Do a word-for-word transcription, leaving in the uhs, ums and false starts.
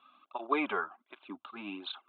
A waiter, if you please.